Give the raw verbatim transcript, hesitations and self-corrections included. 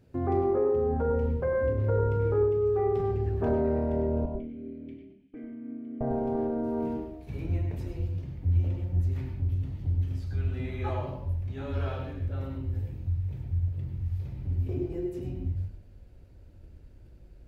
Ingenting, ingenting skulle jag göra utan dig. Ingenting.